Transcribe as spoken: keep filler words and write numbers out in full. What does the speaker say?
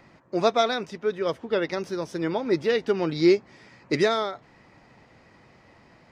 On va parler un petit peu du Rav Kook avec un de ses enseignements, mais directement lié, eh bien,